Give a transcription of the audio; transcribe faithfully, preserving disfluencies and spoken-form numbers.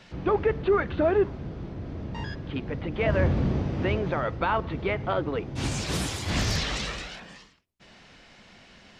Don't get too excited. Keep it together. Things are about to get ugly.